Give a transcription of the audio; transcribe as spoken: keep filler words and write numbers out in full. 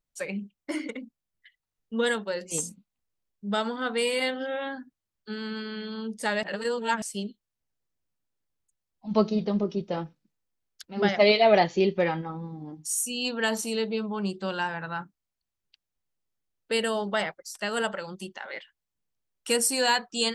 Sí. Bueno, pues Sí. vamos a ver, mm, ¿sabes algo de doblaje? Sí. Un poquito, un poquito. Me Vaya, gustaría ir a Brasil, pero no. sí, Brasil es bien bonito, la verdad. Pero vaya, pues te hago la preguntita, a ver. ¿Qué ciudad tiene